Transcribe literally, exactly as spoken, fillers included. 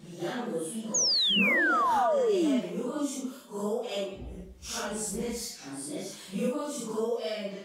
the younger people, knowing how they have, you're going to go and transmit, transmit, you're going to go and